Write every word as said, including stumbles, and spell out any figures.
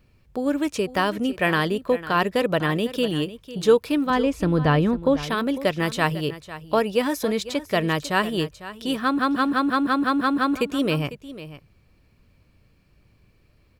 पूर्व चेतावनी प्रणाली को कारगर बनाने के लिए जोखिम वाले समुदायों को शामिल करना चाहिए और यह सुनिश्चित करना चाहिए कि हम हम हम हम हम हम हम हम स्थिति में हैं।